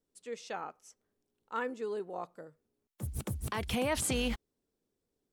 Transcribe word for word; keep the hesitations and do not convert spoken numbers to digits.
Shots. I'm Julie Walker. At K F C,